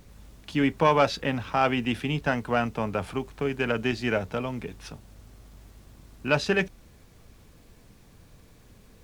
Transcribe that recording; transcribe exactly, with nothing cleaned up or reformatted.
kiuj povas enhavi difinitan kvanton da fruktoj de la desirata longeco. La selekto